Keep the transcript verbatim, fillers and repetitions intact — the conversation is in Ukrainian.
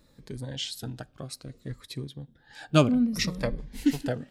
Ти знаєш, це не так просто, як я хотілося б. Добре, ну, що в тебе? Що в тебе?